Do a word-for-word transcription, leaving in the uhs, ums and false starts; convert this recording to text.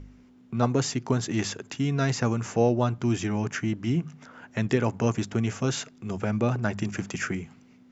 Number sequence is T nine seven four one two zero three B and date of birth is twenty first November nineteen fifty three.